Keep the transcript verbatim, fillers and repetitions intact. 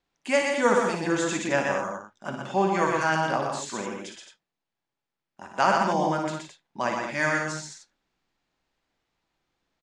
Get your fingers together and pull your hand out straight. At that moment, my parents